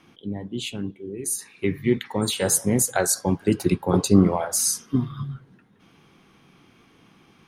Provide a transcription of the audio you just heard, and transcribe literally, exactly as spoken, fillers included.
In addition to this, he viewed consciousness as completely continuous.